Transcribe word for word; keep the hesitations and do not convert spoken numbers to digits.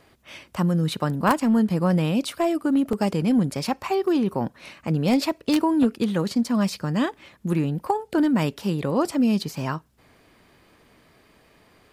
단문 오십 원과 장문 백 원에 추가 요금이 부과되는 문자 샵 팔구일공 아니면 샵 일공육일로 신청하시거나 무료인 콩 또는 마이케이로 참여해 주세요.